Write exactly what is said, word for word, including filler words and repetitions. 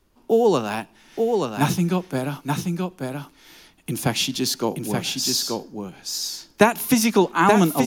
All of that, all of that. Nothing got better, nothing got better. In fact, she just got In worse. fact, she just got worse. That physical ailment that